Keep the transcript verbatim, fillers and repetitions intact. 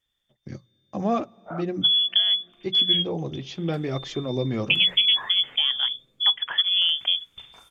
Ama benim ekibimde olmadığı için ben bir aksiyon alamıyorum.